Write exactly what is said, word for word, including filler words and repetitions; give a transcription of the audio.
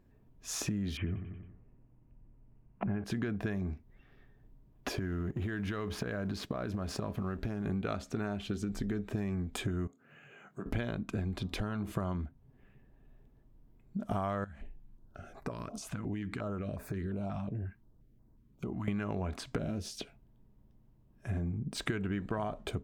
sees you. And it's a good thing to hear Job say, I despise myself and repent in dust and ashes. It's a good thing to repent and to turn from our thoughts that we've got it all figured out or that we know what's best. And it's good to be brought to a